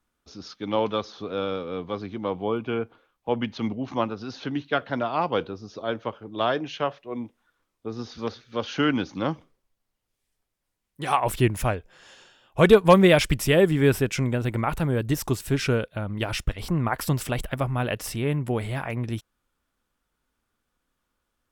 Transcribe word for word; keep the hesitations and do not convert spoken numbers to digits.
Das ist genau das, äh, was ich immer wollte. Hobby zum Beruf machen, das ist für mich gar keine Arbeit. Das ist einfach Leidenschaft und das ist was, was Schönes, ne? Ja, auf jeden Fall. Heute wollen wir ja speziell, wie wir es jetzt schon die ganze Zeit gemacht haben, über Diskusfische ähm, ja, sprechen. Magst du uns vielleicht einfach mal erzählen, woher eigentlich